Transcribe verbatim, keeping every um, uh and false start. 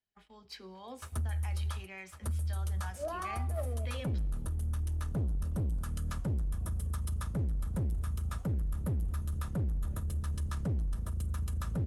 powerful tools that educators instilled in us students. They